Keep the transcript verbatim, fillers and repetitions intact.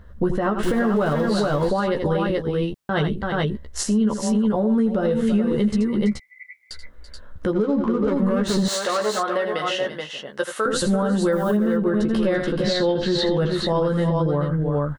Without farewells, farewells quietly, quietly, night, night, seen, seen only by a few into the little group of nurses started on their mission, the first one where women were to care for the soldiers who had fallen in war.